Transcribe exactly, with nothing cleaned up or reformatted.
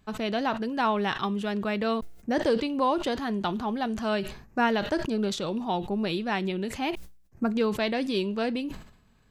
Phe đối lập đứng đầu là ông Juan Guaido đã tự tuyên bố trở thành tổng thống lâm thời và lập tức nhận được sự ủng hộ của Mỹ và nhiều nước khác. Mặc dù phải đối diện với biến